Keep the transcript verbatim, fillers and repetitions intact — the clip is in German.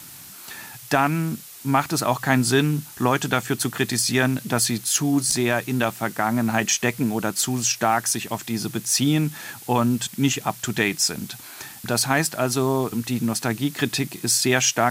dann macht es auch keinen Sinn, Leute dafür zu kritisieren, dass sie zu sehr in der Vergangenheit stecken oder zu stark sich auf diese beziehen und nicht up-to-date sind. Das heißt also, die Nostalgiekritik ist sehr stark